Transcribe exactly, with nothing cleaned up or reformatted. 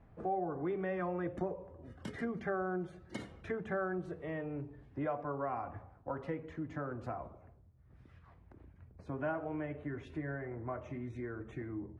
Forward, we may only put two turns, two turns in the upper rod, or take two turns out. So that will make your steering much easier to